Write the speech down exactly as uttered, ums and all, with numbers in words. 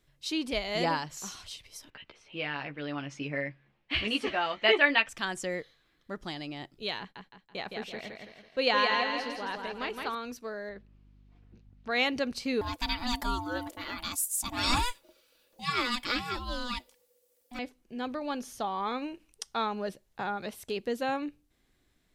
She did? Yes. Oh, she'd be so good to see. Yeah, I really want to see her. We need to go. That's our next concert. We're planning it. Yeah. Yeah, for yeah, sure. sure. But yeah, but yeah I, was I was just laughing. laughing. My, My songs were random too. I didn't really go along with my artists. Huh? Yeah, like I have like... My number one song um, was um, Escapism.